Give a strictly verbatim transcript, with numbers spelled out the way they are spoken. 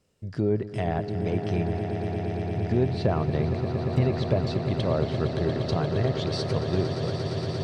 good at making good sounding, inexpensive guitars for a period of time. They actually still do.